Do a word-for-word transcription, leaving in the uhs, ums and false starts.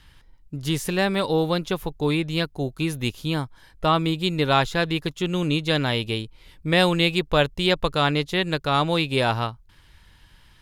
जिसलै में ओवन च फकोई दियां कुकीज़ दिक्खियां तां मिगी निराशा दी इक झनूनी जन आई गेई। में उ'नें गी परतियै पकाने च नकाम होई गेआ हा।